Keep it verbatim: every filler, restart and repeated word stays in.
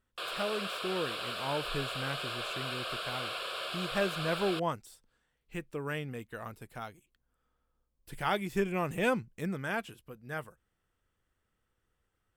telling story in all of his matches with Shingo Takagi. He has never once hit the Rainmaker on Takagi. Takagi's hit it on him in the matches, but never.